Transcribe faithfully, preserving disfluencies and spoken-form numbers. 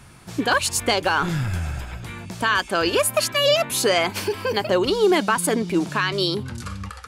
Dość tego. Tato, jesteś najlepszy. Napełnijmy basen piłkami.